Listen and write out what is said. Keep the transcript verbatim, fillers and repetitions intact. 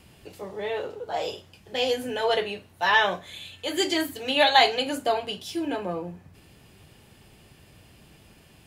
For real. Like, there's nowhere to be found. Is it just me or like niggas don't be cute no more?